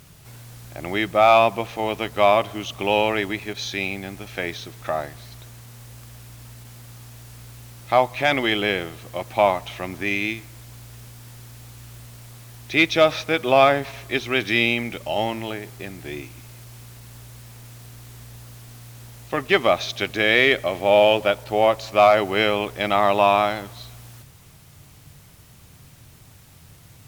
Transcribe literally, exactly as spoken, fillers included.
And we bow before the God whose glory we have seen in the face of Christ. How can we live apart from thee? Teach us that life is redeemed only in thee. Forgive us today of all that thwarts thy will in our lives.